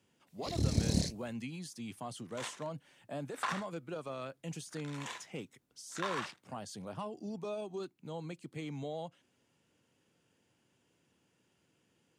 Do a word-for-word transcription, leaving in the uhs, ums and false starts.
One of them is Wendy's, the fast food restaurant, and they've come up with a bit of an interesting take, surge pricing, like how Uber would you know, make you pay more